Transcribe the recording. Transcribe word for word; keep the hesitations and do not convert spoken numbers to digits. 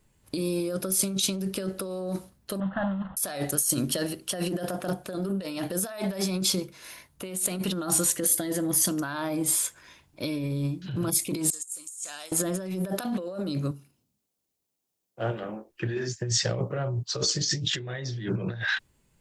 E eu tô sentindo que eu tô, tô no caminho certo, assim, que a, vi- que a vida tá tratando bem. Apesar da gente ter sempre nossas questões emocionais, é, umas crises essenciais, mas a vida tá boa, amigo. Ah, não. Crise existencial é pra só se sentir mais vivo, né?